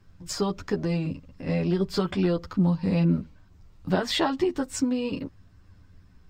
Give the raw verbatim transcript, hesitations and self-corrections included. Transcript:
לרצות כדי לרצות להיות כמוהן. ואז שאלתי את עצמי,